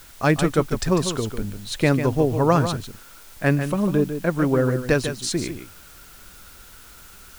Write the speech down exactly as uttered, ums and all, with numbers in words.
I took up the telescope and scanned the whole horizon, and found it everywhere a desert sea.